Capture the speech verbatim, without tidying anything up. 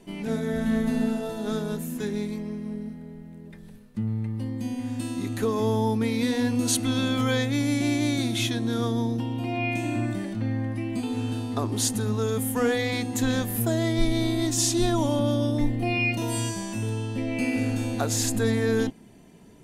Nothing. You call me inspirational. I'm still afraid to face you all. I stay at